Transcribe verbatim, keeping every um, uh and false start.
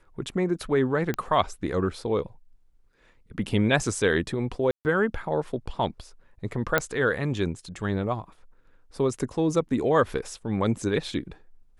which made its way right across the outer soil. It became necessary to employ very powerful pumps and compressed air engines to drain it off, so as to close up the orifice from whence it issued.